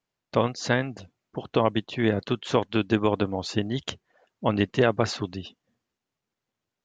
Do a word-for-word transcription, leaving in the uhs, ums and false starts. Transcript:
Townshend, pourtant habitué à toutes sortes de débordements scéniques, en était abasourdi.